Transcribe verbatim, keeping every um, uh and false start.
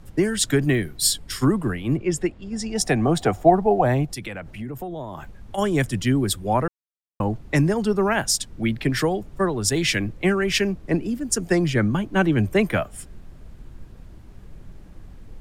There's good news. TruGreen is the easiest and most affordable way to get a beautiful lawn. All you have to do is water, and they'll do the rest. Weed control, fertilization, aeration, and even some things you might not even think of.